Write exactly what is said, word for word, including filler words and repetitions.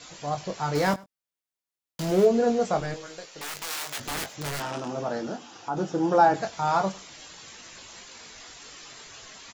വാസ്തു അറിയാം മൂന്നിനൊന്ന് സമയം കൊണ്ട് എന്നാണ് നമ്മൾ പറയുന്നത്. അത് സിമ്പിളായിട്ട് ആറ്